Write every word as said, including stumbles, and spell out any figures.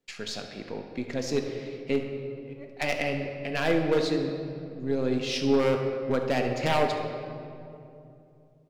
for some people, because it, it and, and I wasn't really sure what that entailed.